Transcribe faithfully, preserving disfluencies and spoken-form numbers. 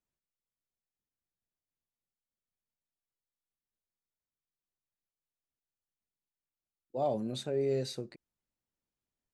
Wow, no sabía eso.